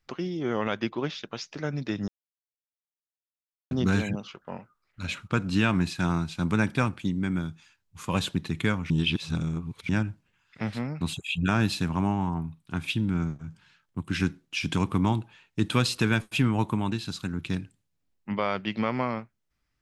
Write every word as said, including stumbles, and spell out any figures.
prix, euh, on l'a décoré, je sais pas si c'était l'année dernière, l'année Bah, je, dernière, je sais pas. bah, je peux pas te dire, mais c'est un, c'est un bon acteur. Et puis même euh, Forest Whitaker, j'ai j'ai ça au final Mhm. dans ce film-là, et c'est vraiment un, un film euh, donc je, je te recommande. Et toi, si tu avais un film à me recommander, ça serait lequel? Bah, Big Mama, hein.